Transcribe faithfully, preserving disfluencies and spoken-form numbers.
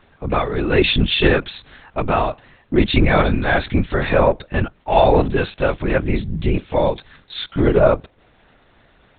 about relationships, about reaching out and asking for help, and all of this stuff. We have these default screwed up